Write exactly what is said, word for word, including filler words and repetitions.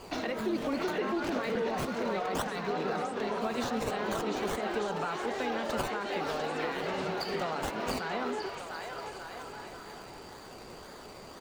Recite mi, koliko ste puta najbolje posetili ovaj sajam? Godišnji sajam sam još posetila dva puta, inače svake godine dolazim na sajam.